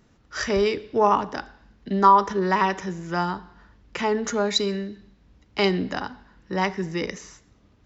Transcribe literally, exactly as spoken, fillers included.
He would not let the situation end like this.